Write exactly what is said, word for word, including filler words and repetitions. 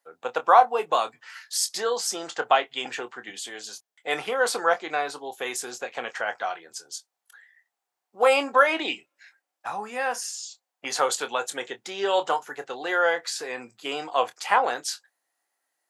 But the Broadway bug still seems to bite game show producers, and here are some recognizable faces that can attract audiences. Wayne Brady. Oh, yes. He's hosted Let's Make a Deal, Don't Forget the Lyrics, and Game of Talents.